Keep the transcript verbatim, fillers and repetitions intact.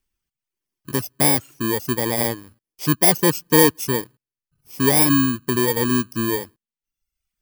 Despacio a segalar, si paso estrecho, su amplio deliquio.